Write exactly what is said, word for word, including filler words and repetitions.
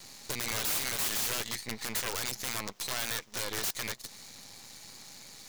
And then my Z message is that you can control anything on the planet that is connected